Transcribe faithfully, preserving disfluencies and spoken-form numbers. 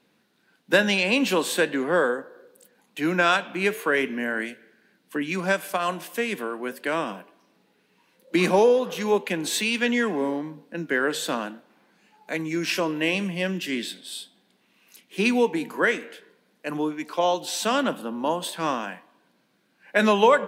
Then the angel said to her, "Do not be afraid, Mary, for you have found favor with God. Behold, you will conceive in your womb and bear a son, and you shall name him Jesus. He will be great and will be called Son of the Most High. And the Lord